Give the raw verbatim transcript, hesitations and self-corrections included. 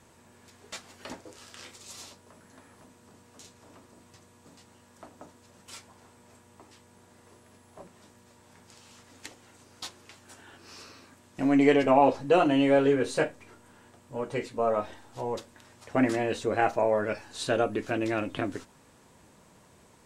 And when you get it all done, then you gotta leave it set. Oh, it takes about a, oh, twenty minutes to a half hour to set up, depending on the temperature.